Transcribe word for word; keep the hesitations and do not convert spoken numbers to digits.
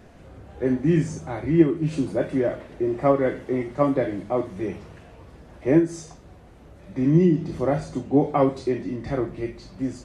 And these are real issues that we are encounter, encountering out there. Hence, the need for us to go out and interrogate these